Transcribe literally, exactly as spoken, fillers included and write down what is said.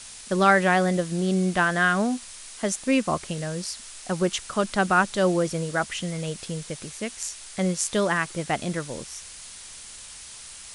The large island of Mindanao has three volcanoes, of which Cotabato was in eruption in eighteen fifty-six and is still active at intervals.